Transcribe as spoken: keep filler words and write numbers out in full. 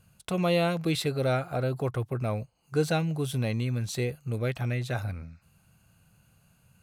स्थमाया बैसोगोरा आरो गथ'फोरनाव गोजाम गुजुनायनि मोनसे नुबाय थानाय जाहोन।